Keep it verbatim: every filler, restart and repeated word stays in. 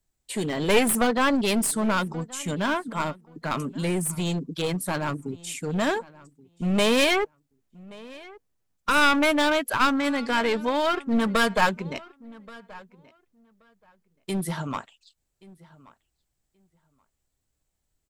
Tjuna, les vagan gen sona gutjuna, gam les vin gen sana gutjuna, met amenamet amena garevor nbadagne. In ze hamar.